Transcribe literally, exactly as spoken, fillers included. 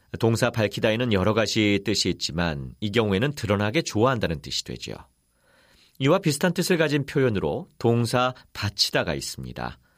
동사 밝히다에는 여러 가지 뜻이 있지만 이 경우에는 드러나게 좋아한다는 뜻이 되죠. 이와 비슷한 뜻을 가진 표현으로 동사 바치다가 있습니다.